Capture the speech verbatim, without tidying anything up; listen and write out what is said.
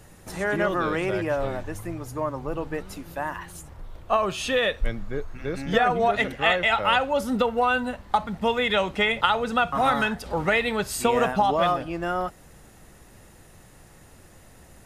Hearing over radio that this thing was going a little bit too fast. Oh shit! And th this guy, yeah, well, it, I, I wasn't the one up in Paleto, okay? I was in my apartment, uh-huh. raiding with soda yeah, popping. Well, you know.